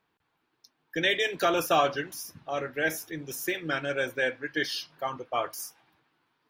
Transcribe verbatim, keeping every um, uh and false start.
Canadian colour sergeants are addressed in the same manner as their British counterparts.